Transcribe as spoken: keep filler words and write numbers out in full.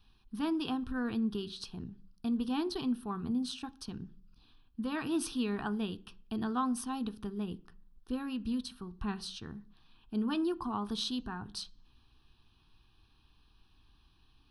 Then the emperor engaged him, and began to inform and instruct him. There is here a lake, and alongside of the lake, very beautiful pasture. And when you call the sheep out,